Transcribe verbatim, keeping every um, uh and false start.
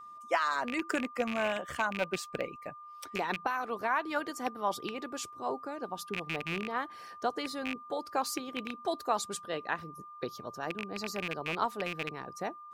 Ja, nu kan ik hem uh, gaan uh, bespreken. Ja, en Parel Radio, dat hebben we al eerder besproken. Dat was toen nog met Nina. Dat is een podcastserie die podcast bespreekt. Eigenlijk een beetje wat wij doen. En zij zenden dan een aflevering uit, hè?